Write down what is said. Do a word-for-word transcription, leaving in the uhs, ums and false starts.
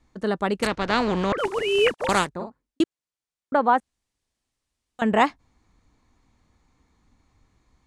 படிக்கிறப்பதான் உன்னோட போராட்டம் பண்ற